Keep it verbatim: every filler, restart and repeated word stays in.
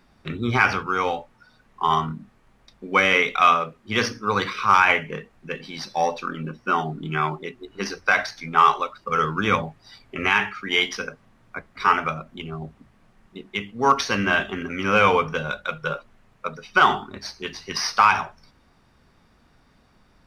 and he has a real um, way of, he doesn't really hide that, that he's altering the film. You know, it, his effects do not look photoreal, and that creates a, a kind of a, you know, it, it works in the in the milieu of the of the of the film. It's it's his style.